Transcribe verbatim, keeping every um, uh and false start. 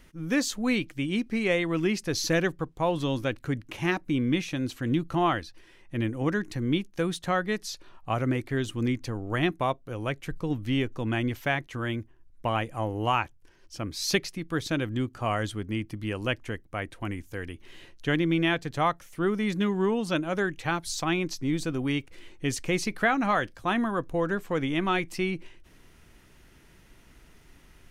This week, the E P A released a set of proposals that could cap emissions for new cars. And in order to meet those targets, automakers will need to ramp up electrical vehicle manufacturing by a lot. Some sixty percent of new cars would need to be electric by twenty thirty. Joining me now to talk through these new rules and other top science news of the week is Casey Crownhart, climate reporter for the M I T